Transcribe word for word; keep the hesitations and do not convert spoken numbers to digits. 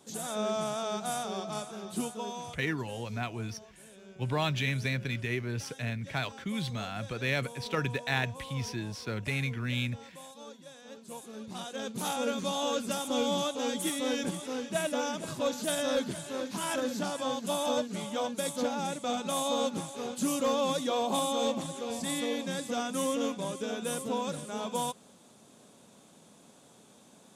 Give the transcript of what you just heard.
payroll, and that was LeBron James, Anthony Davis, and Kyle Kuzma, but they have started to add pieces. So Danny Green,